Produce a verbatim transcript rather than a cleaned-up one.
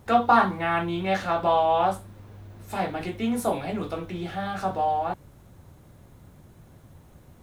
ก็ปั่นงานนี้ไงคะบอสฝ่ายมาร์เก็ตติ้งส่งให้หนูตอนตีห้าค่ะบอส